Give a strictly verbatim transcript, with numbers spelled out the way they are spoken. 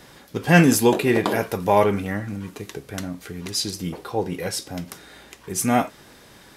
The pen is located at the bottom here. Let me take the pen out for you. This is the called the S Pen. It's not